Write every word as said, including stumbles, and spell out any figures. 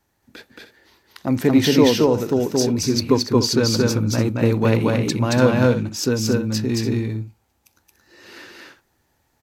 I'm fairly, I'm fairly sure, sure that the thoughts in his book and sermons have made their way into my own sermon to